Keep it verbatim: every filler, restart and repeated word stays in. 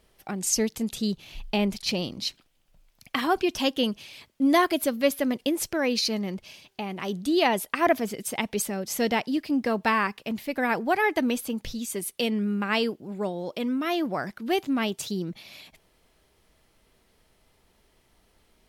uncertainty and change. I hope you're taking nuggets of wisdom and inspiration and, and ideas out of this episode so that you can go back and figure out what are the missing pieces in my role, in my work, with my team.